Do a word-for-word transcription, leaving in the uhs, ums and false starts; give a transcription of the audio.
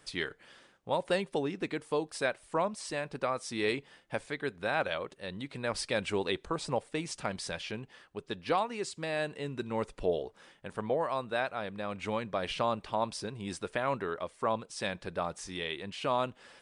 here. Well, thankfully, the good folks at from santa dot c a have figured that out, and you can now schedule a personal FaceTime session with the jolliest man in the North Pole. And for more on that, I am now joined by Sean Thompson. He's the founder of from santa dot c a. And Sean,